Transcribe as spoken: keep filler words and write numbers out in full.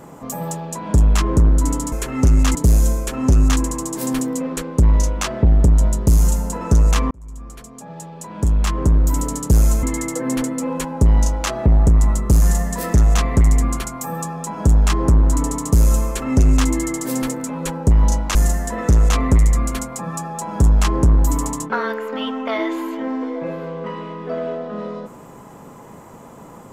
Ox made this.